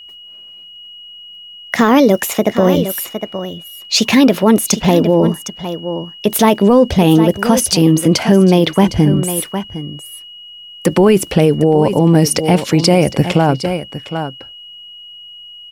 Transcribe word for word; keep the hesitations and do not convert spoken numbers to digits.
Kara looks for the Kara boys. Looks for the boys. She kind of wants to, play, kind war. Of wants to play war. It's like role-playing like with, role costumes with and homemade weapons. And homemade weapons. The boys play war boys almost play war every day, almost at, the every day at the club.